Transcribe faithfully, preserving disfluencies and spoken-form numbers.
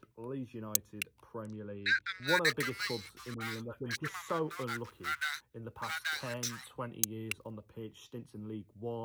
Leeds United, Premier League, one of the biggest clubs in England. They've been just so unlucky in the past ten, twenty years on the pitch, stints in League One.